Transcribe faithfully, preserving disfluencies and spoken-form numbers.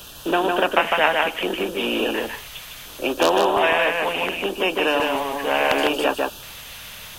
não ultrapassasse quinze dias. Então, é, com isso integramos a legislação